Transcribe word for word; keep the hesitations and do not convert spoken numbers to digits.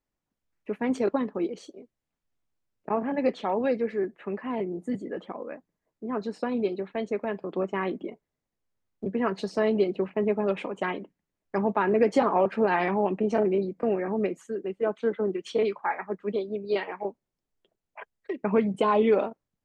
就番茄罐头也行。然后它那个调味就是纯看你自己的调味，你想吃酸一点就番茄罐头多加一点，你不想吃酸一点就番茄罐头少加一点。然后把那个酱熬出来，然后往冰箱里面一冻，然后每次每次要吃的时候你就切一块，然后煮点意面，然后然后一加热，